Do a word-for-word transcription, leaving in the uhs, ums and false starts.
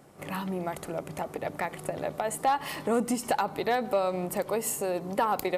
რა მიმართულებით აპირებ გაგრძელებას და როდის აპირებ ცეკვის დააპირებ